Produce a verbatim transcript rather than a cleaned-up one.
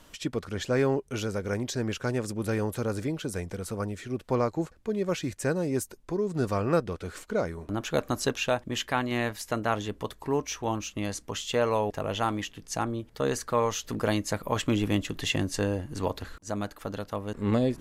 Ci podkreślają, że zagraniczne mieszkania wzbudzają coraz większe zainteresowanie wśród Polaków, ponieważ ich cena jest porównywalna do tych w kraju. Na przykład na Cyprze mieszkanie w standardzie pod klucz, łącznie z pościelą, talerzami, sztućcami, to jest koszt w granicach osiem do dziewięciu tysięcy złotych za metr kwadratowy. My